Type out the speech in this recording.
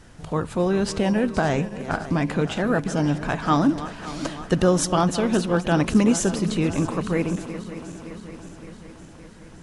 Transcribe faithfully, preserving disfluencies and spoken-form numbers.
Portfolio standard by uh, my co-chair, Representative Kai Holland. The bill's sponsor has worked on a committee substitute incorporating